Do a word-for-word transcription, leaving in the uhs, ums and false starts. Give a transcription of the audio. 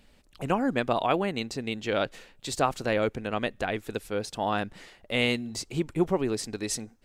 And I remember I went into Ninja just after they opened, and I met Dave for the first time, and he, he'll probably listen to this and